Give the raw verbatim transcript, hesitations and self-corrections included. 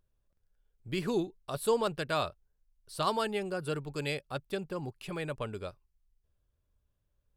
బిహు అసోమ్ అంతటా సామాన్యంగా జరుపుకునే అత్యంత ముఖ్యమైన పండుగ.